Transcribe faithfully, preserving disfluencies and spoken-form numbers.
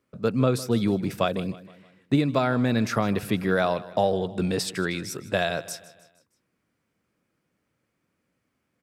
but mostly you will be fighting the environment and trying to figure out all of the mysteries that